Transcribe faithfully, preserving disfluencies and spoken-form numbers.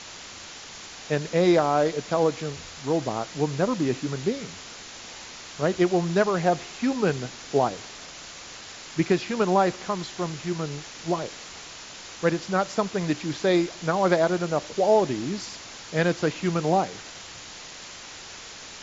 An A I, intelligent robot, will never be a human being. Right? It will never have human life. Because human life comes from human life. Right? It's not something that you say, now I've added enough qualities, and it's a human life.